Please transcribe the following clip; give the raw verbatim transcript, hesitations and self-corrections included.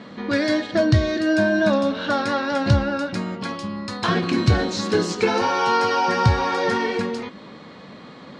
With a little aloha, I can touch the sky.